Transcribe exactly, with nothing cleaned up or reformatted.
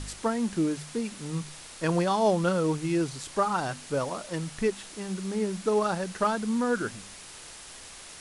sprang to his feet, and, and we all know he is a spry fella, and pitched into me as though I had tried to murder him.